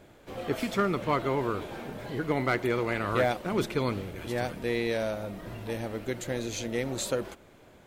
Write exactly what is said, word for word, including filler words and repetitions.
If you turn the puck over, you're going back the other way in a hurry. Yeah. That was killing you guys. Yeah, they uh, they have a good transition game. We start